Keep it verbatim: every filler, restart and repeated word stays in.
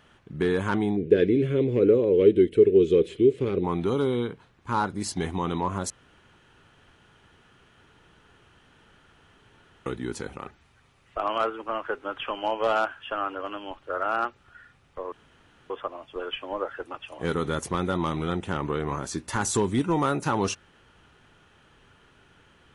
به همین دلیل هم حالا آقای دکتر قضاتلو فرماندار پردیس مهمان ما هست. رادیو تهران. سلام عرض میکنم خدمت شما و شنوندگان محترم. با سلامت برای شما در خدمت شما. ارادتمندم، ممنونم که همراه ما هستید. تصاویر رو من تماشا